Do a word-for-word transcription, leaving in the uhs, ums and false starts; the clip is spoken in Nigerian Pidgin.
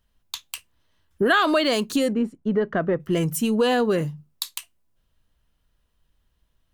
Ram wey dem kill dis Eid-el-Kabir plenty well well.